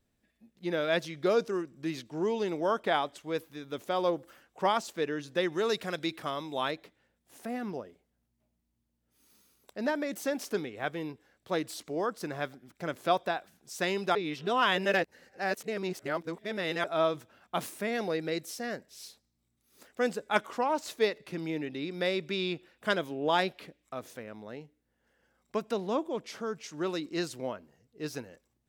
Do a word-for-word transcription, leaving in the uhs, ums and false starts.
you know, as you go through these grueling workouts with the, the fellow CrossFitters, they really kind of become like family. And that made sense to me, having played sports and have kind of felt that same of a family made sense. Friends, a CrossFit community may be kind of like a family, but the local church really is one, isn't it?